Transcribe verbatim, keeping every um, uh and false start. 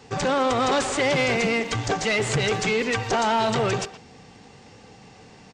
से जैसे गिरता हो